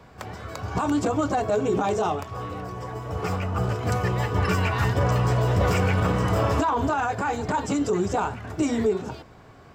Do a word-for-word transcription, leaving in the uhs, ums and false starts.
他们全部在等你拍照了。让我们再来看看清楚一下第一名。